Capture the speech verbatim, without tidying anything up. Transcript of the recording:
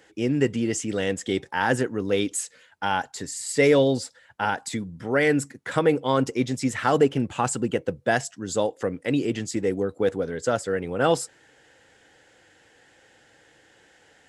in the D two C landscape as it relates uh, to sales, uh, to brands coming on to agencies, how they can possibly get the best result from any agency they work with, whether it's us or anyone else.